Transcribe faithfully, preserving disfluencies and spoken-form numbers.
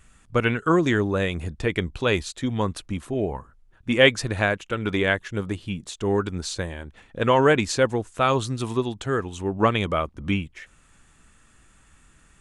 But an earlier laying had taken place two months before. The eggs had hatched under the action of the heat stored in the sand, and already several thousands of little turtles were running about the beach.